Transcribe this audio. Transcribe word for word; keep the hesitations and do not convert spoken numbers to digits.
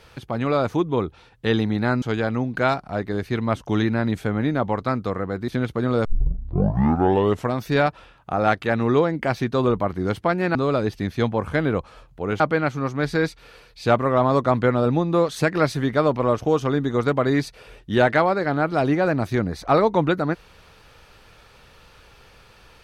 Española de fútbol, eliminando ya nunca, hay que decir masculina ni femenina, por tanto, repetición española de fútbol, de Francia, a la que anuló en casi todo el partido. España ganó la distinción por género. Por eso, apenas unos meses, se ha proclamado campeona del mundo, se ha clasificado para los Juegos Olímpicos de París y acaba de ganar la Liga de Naciones. Algo completamente